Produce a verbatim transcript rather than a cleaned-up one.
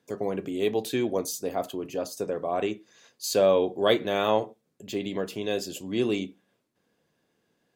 they're going to be able to once they have to adjust to their body. So right now, J D Martinez is really